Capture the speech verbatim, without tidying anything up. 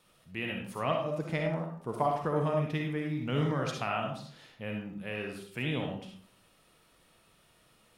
been in front of the camera for Fox Crow Hunting T V numerous times and has filmed